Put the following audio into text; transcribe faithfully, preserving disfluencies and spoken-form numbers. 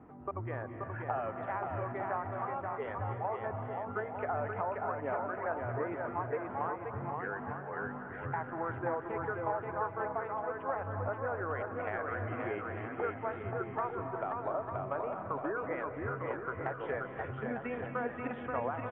Spoken of cat spoken dot com in Walnut Creek, uh, California. Bring us today's topic, security. Afterwards, they'll take your calls and refer to address, ameliorate, and remediate your questions and problems about love, money, career, and protection using traditional